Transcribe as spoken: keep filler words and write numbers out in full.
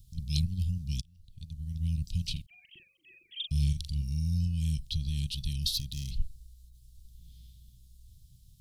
the bottom of the home button, and then we're going to be able to punch it and go all the way up to the edge of the L C D.